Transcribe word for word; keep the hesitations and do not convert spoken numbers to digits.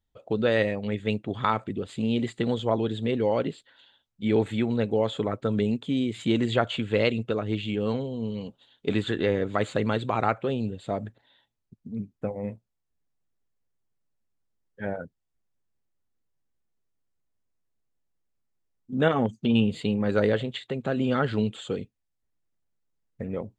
Quando é um evento rápido assim, eles têm uns valores melhores. E eu vi um negócio lá também que se eles já tiverem pela região, eles é, vai sair mais barato ainda, sabe? Então, é, não, sim, sim, mas aí a gente tenta alinhar junto isso aí, entendeu?